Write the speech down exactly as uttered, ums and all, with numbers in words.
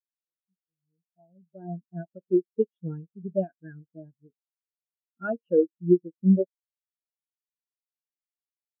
Continue, followed by an applique stitch line to the background fabric. I chose to use a single